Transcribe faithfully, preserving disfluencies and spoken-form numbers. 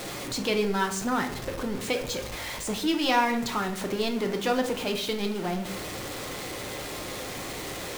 to get in last night, but couldn't fetch it. So here we are in time for the end of the jollification anyway.